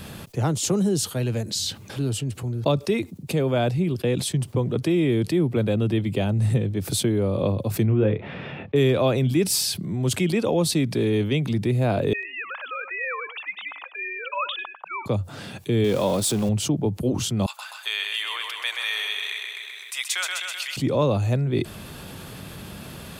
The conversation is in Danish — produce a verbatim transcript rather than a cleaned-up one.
Det har en sundhedsrelevans, lyder synspunktet. Og det kan jo være et helt reelt synspunkt, og det, det er jo blandt andet det, vi gerne vil forsøge at, at finde ud af. Og en lidt, måske lidt overset vinkel i det her, og også nogle super brusen og direktøren i Odder, han vil